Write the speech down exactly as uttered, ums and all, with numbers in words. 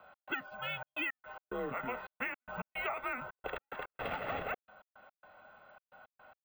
This means yes. I must spare the others.